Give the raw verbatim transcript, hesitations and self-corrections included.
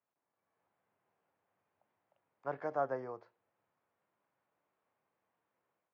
наркота дает